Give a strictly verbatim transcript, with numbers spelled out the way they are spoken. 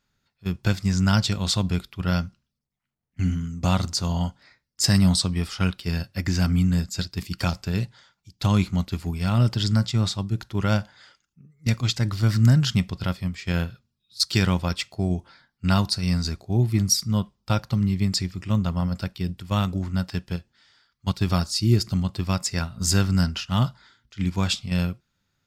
Pewnie znacie osoby, które bardzo cenią sobie wszelkie egzaminy, certyfikaty i to ich motywuje, ale też znacie osoby, które jakoś tak wewnętrznie potrafią się skierować ku nauce języków, więc no tak to mniej więcej wygląda. Mamy takie dwa główne typy motywacji. Jest to motywacja zewnętrzna, czyli właśnie